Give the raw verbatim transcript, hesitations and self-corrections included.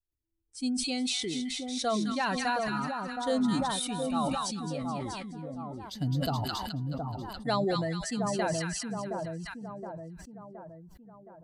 今天是圣亚加达真理殉道纪念日，晨祷，让我们静下心。